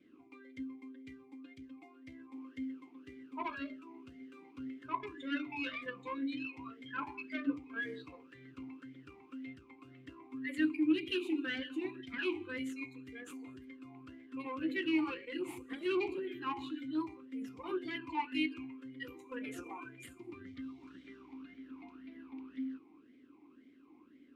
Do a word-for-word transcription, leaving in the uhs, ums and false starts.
Hi, how dare we joining on how we can advise you. As your communication manager, I advise you to dress well. In order to do this, I need to be fashionable with his warm life jacket and sweaty scarves.